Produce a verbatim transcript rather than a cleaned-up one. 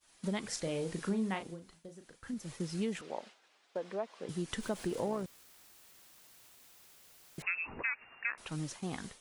The next day, the Green Knight went to visit the princess as usual, but directly he took up the oar on his hand.